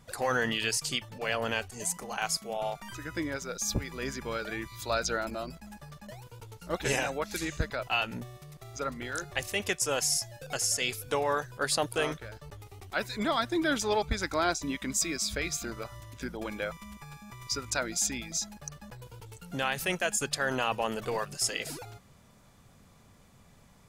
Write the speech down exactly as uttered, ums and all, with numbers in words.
corner and you just keep wailing at his glass wall. It's a good thing he has that sweet lazy boy that he flies around on. Okay, yeah. Now what did he pick up? Um, Is that a mirror? I think it's a, a safe door or something. Oh, okay. I th no, I think there's a little piece of glass and you can see his face through the through the window. So that's how he sees. No, I think that's the turn knob on the door of the safe.